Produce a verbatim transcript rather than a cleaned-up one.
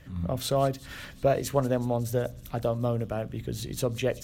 mm. offside. But it's one of them ones that I don't moan about because it's objective.